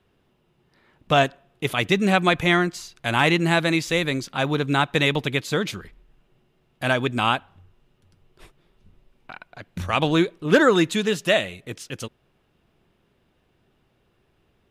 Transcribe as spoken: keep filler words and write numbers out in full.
But if I didn't have my parents and I didn't have any savings, I would have not been able to get surgery. And I would not, I probably, literally to this day, it's it's a